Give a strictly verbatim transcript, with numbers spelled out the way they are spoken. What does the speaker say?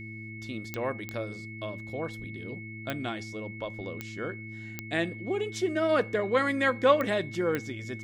team store because, of course, we do. A nice little Buffalo shirt. And wouldn't you know it, they're wearing their Goathead jerseys. It's